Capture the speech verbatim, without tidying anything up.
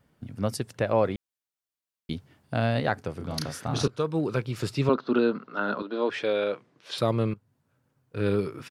W nocy w teorii. Jak to wygląda w Stanach? To był taki festiwal, który odbywał się w samym